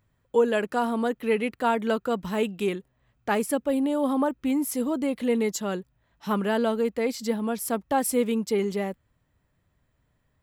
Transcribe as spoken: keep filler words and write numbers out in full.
ओ लड़का हमर credit card लऽ कऽ भागि गेल। ताहिसँ पहिने ओ हमर पिन सेहो देखि लेने छल। हमरा लगैत अछि जे हमर सबटा सेविंग चलि जायत।